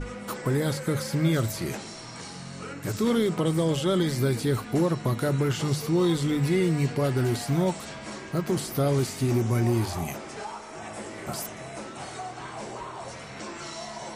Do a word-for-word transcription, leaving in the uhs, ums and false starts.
к плясках смерти, которые продолжались до тех пор, пока большинство из людей не падали с ног от усталости или болезни.